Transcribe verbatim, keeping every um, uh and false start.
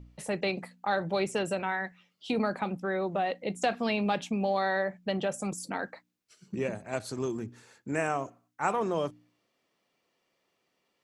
I think our voices and our humor come through, but it's definitely much more than just some snark. Yeah, absolutely. Now, I don't know if